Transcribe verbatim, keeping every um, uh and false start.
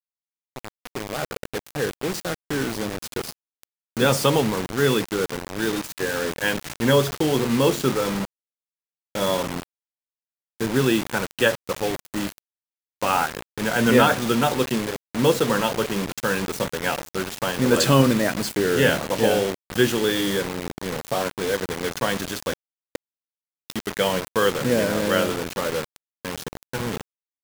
a lot of voice actors, and it's just yeah, some of them are really good and really scary. And you know, what's cool is that most of them, um, they really kind of get the whole thief vibe, you know, and they're yeah. not they're not looking. Most of them are not looking to turn into something else. They're just trying I mean, to the like, tone and the atmosphere. Yeah, the yeah. whole visually and you know sonically everything. They're trying to just like keep it going further, yeah, you know, yeah, rather yeah. than try to change things.